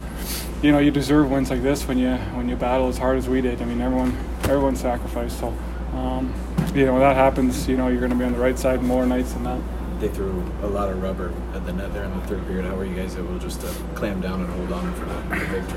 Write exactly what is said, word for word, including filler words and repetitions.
you know, you deserve wins like this when you when you battle as hard as we did. I mean, everyone everyone sacrificed. So, um, you know, when that happens, you know, you're going to be on the right side more nights than that. They threw a lot of rubber at the net there in the third period. How were you guys able just to clamp down and hold on for the victory?